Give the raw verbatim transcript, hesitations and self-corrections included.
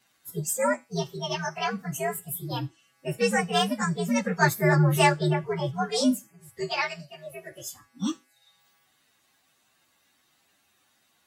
ficció i aquí anirem al preu en funció dels que siguem. Després la Teresa, com que és una proposta del museu que ella coneix molt bé, ens explicarà una mica més de tot això.